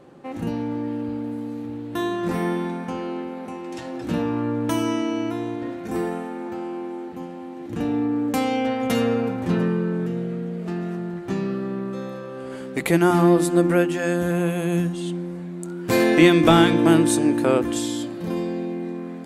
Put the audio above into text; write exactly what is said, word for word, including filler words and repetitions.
The canals and the bridges, the embankments and cuts,